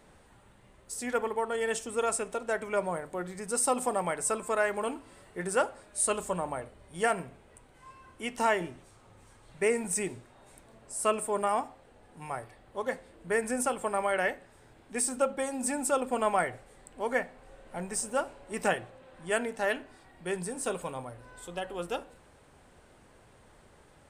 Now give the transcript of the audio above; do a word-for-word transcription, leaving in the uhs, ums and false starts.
C double bond N H two जर असेल तर that will amide, but it is a sulphonamide, sulphur आहे म्हणून it is a sulphonamide. N ethyl benzene sulphonamide. Okay, benzene sulphonamide आहे. This is the benzene sulphonamide. Okay, and this is the ethyl, N ethyl benzene sulfonamide. So that was the